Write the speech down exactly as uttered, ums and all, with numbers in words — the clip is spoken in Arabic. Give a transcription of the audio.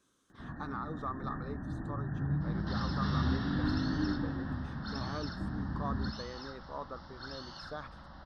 انا عاوز اعمل عمليه ستورج للبيانات دي، عاوز اعمل عمليه تخزين للبيانات دي، فهل في قاعده بيانات اقدر برنامج سهل